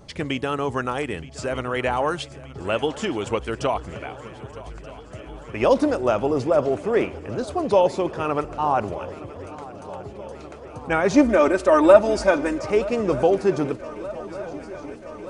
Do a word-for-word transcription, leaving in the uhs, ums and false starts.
can be done overnight in seven or eight hours. Level two is what they're talking about. The ultimate level is level three, and this one's also kind of an odd one. Now, as you've noticed, our levels have been taking the voltage of the